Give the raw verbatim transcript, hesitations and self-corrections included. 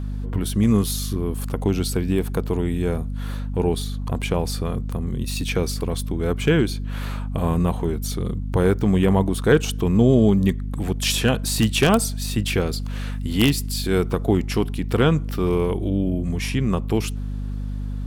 плюс-минус в такой же среде, в которой я рос, общался, там и сейчас расту и общаюсь, находится. Поэтому я могу сказать, что ну, не, вот сейчас, сейчас есть такой четкий тренд у мужчин на то, что